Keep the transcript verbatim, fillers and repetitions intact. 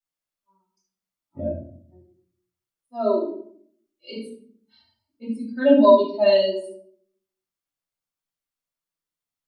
Yeah. So it's it's incredible because